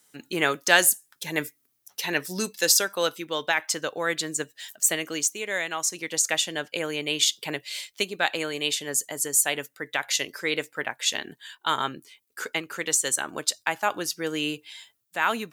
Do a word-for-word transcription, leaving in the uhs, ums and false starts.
you know, does kind of kind of loop the circle, if you will, back to the origins of, of Senegalese theater, and also your discussion of alienation, kind of thinking about alienation as, as a site of production, creative production, um, cr- and criticism, which I thought was really valuable